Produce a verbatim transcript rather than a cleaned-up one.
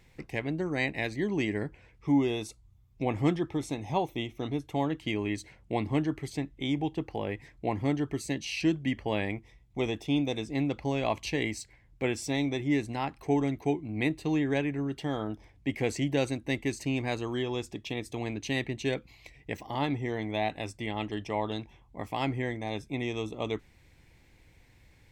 Kevin Durant as your leader, who is one hundred percent healthy from his torn Achilles, one hundred percent able to play, one hundred percent should be playing with a team that is in the playoff chase, but is saying that he is not quote-unquote mentally ready to return because he doesn't think his team has a realistic chance to win the championship. If I'm hearing that as DeAndre Jordan, or if I'm hearing that as any of those other